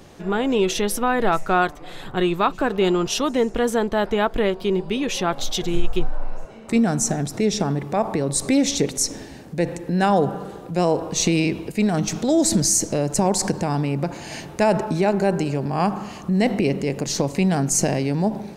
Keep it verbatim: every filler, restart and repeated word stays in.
Mainījušies vairāk kārt. Arī vakardien un šodien prezentētie aprēķini bijuši atšķirīgi. Finansējums tiešām ir papildus piešķirts, bet nav vēl šī finanšu plūsmas caurskatāmība. Tad, ja gadījumā nepietiek ar šo finansējumu,